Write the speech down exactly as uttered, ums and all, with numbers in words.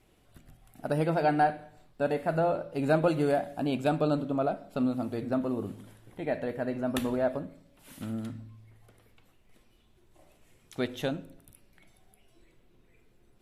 आता हे कसं काढणार, तर एखादं एक्झाम्पल घेऊया आणि एक्झाम्पल नंतर तुम्हाला समजून सांगतो एक्झाम्पलवरून. ठीक आहे, तर एखादं एक्झाम्पल बघूया आपण. क्वेश्चन